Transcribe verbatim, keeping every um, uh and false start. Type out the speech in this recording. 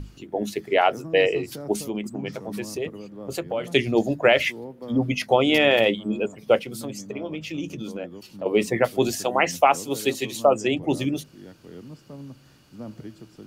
que vão ser criadas até possivelmente esse momento acontecer, você pode ter de novo um crash, e o Bitcoin é, e os criptoativos são extremamente líquidos, né? Talvez seja a posição mais fácil de você se desfazer, inclusive nos